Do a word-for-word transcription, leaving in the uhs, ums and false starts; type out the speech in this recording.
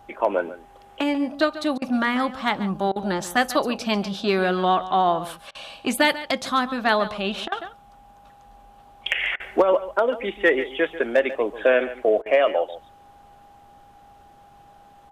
common. And doctor, with male pattern baldness, that's what we tend to hear a lot of. Is that a type of alopecia? Well, alopecia is just a medical term for hair loss.